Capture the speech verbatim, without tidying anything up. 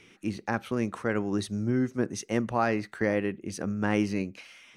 is absolutely incredible. This movement, this empire he's created is amazing.